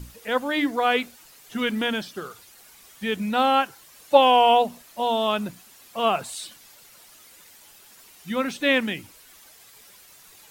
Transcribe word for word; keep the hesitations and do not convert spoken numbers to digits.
every right to administer, did not fall on us. Do you understand me?